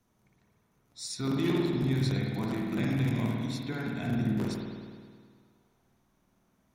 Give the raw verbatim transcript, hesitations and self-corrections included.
Salil's music was a blending of Eastern and the Western.